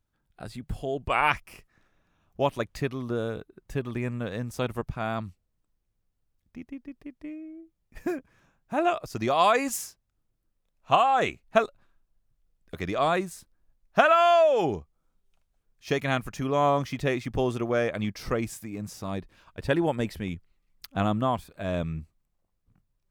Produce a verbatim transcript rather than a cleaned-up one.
as you pull back. What, like tiddle the tiddle the in, inside of her palm. Dee, dee, dee, dee, dee. Hello. So the eyes. Hi. Hello. Okay, the eyes. Hello. Shaking hand for too long. She takes. She pulls it away, and you trace the inside. I tell you what makes me, and I'm not. Um,